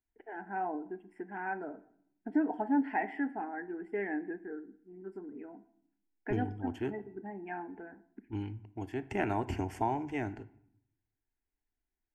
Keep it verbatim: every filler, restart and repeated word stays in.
对，还有就是其他的，好像好像台式反而有些人就是不怎么用，感觉嗯，我觉得，和国内是不太一样。对，嗯，我觉得电脑挺方便的。